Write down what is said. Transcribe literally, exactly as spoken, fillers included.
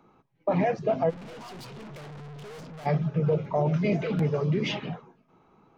Perhaps the earliest student trace back to the cognitive revolution.